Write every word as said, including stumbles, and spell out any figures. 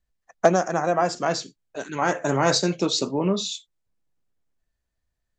انا انا انا معايا معايا انا معايا انا معايا سنتر سابونس.